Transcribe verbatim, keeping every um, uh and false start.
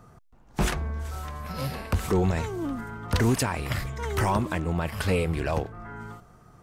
รู้ไหมรู้ใจพร้อมอนุมัติเคลมอยู่แล้ว